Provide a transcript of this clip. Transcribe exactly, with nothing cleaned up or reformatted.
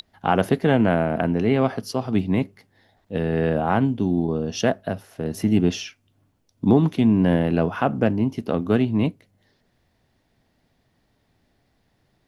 على فكرة أنا أنا ليا واحد صاحبي هناك، آه، عنده شقة في سيدي بشر. ممكن آه، لو حابة إن أنتي تأجري هناك.